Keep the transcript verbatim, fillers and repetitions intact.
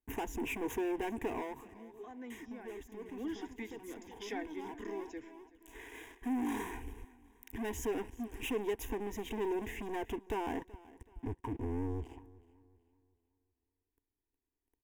Fass mich schnuffeln, danke auch. Ладно, я, если не можешь ответить, не отвечай, я не против. Weißt du, schon jetzt vermisse ich Lil und Fina total.